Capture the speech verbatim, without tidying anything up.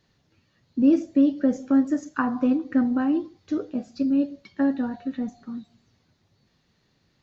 These peak responses are then combined to estimate a total response.